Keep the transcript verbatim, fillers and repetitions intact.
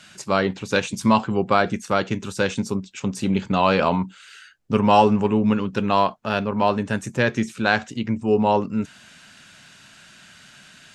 zwei Intro-Sessions machen, wobei die zweite Intro-Session schon ziemlich nahe am normalen Volumen und der na- äh, normalen Intensität ist. Vielleicht irgendwo mal ein